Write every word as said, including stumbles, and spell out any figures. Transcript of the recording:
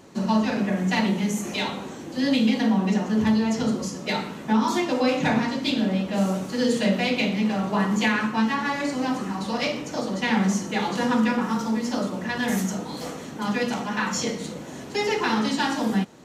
然后就有一个人在里面死掉，就是里面的某一个角色他就在厕所死掉，然后那个 waiter 他就递了一个就是水杯给那个玩家，玩家他就会收到纸条说，哎，厕所现在有人死掉，所以他们就马上冲去厕所看那人怎么了，然后就会找到他的线索。所以这款游戏算是我们